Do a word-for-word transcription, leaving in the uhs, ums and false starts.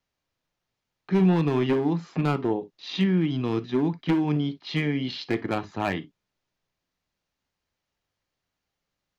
雲の様子など周囲の状況に注意してください。